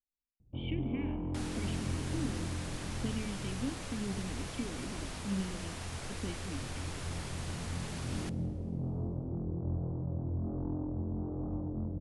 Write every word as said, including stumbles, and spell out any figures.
should have freshwater pools, whether or not they work for you is another story, but you know that's the place we start.